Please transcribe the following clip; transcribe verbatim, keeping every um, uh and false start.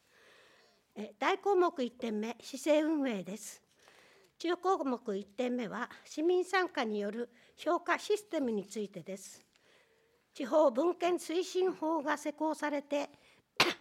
大項目いってんめ、市政運営です。中項目いってんめは、市民参加による評価システムについてです。地方分権推進法が施行されて、